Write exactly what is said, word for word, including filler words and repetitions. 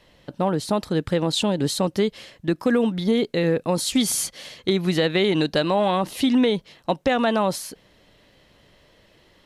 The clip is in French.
Maintenant, le centre de prévention et de santé de Colombier euh, en Suisse. Et vous avez notamment hein, filmé en permanence